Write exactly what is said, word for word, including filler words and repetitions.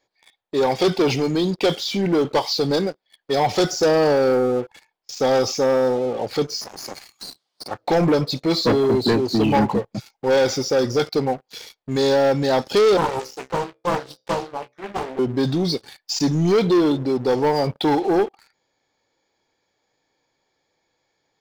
Et en fait, je me mets une capsule par semaine. Et en fait, ça, euh, ça, ça, en fait, ça, ça, ça comble un petit peu Ça ce, ce, complète, ce oui, je manque, quoi. comprends. Ouais, c'est ça, exactement. Mais, euh, mais après, euh, c'est quand même pas vital non plus, le B douze. C'est mieux de, de- d'avoir un taux haut